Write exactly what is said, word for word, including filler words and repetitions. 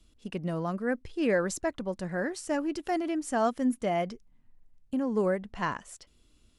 He could no longer appear respectable to her, so he defended himself instead in a lurid past.